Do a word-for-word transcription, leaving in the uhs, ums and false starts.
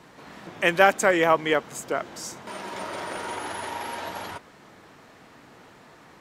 And that's how you help me up the steps.